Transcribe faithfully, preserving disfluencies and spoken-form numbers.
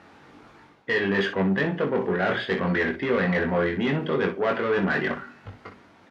El descontento popular se convirtió en el Movimiento del cuatro de mayo.